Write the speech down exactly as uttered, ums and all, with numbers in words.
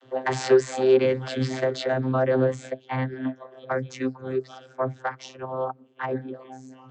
Associated to such a modulus N are two groups for fractional ideals.